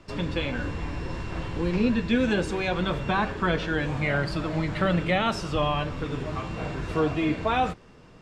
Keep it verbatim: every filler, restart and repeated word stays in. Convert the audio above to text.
container. We need to do this so we have enough back pressure in here so that when we turn the gases on for the for the plasma